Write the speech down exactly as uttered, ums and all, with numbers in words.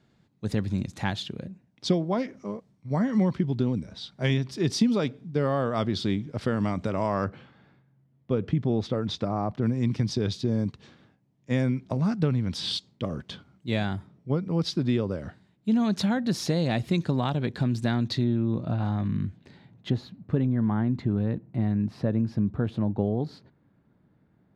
with everything attached to it. So why uh, why aren't more people doing this? I mean, it's, it seems like there are obviously a fair amount that are, but people start and stop. They're inconsistent, and a lot don't even start. Yeah. What what's the deal there? You know, it's hard to say. I think a lot of it comes down to um, just putting your mind to it and setting some personal goals.